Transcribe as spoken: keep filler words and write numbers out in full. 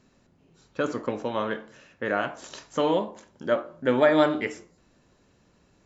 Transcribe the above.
just to confirm ah wait wait ah so the the white one is